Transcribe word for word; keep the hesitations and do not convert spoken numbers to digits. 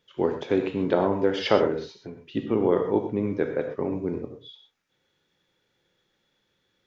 were taking down their shutters and people were opening their bedroom windows.